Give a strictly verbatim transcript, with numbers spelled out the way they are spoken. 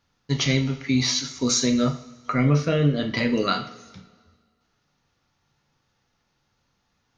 The chamber piece for singer, gramophone and table lamp.